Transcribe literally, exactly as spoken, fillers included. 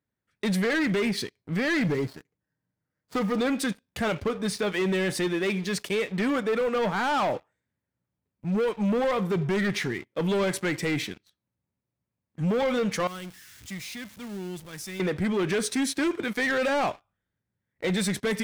It's very basic. Very basic. So for them to kind of put this stuff in there and say that they just can't do it, they don't know how. More, more of the bigotry of low expectations. More of them trying to shift the rules by saying that people are just too stupid to figure it out. And just expecting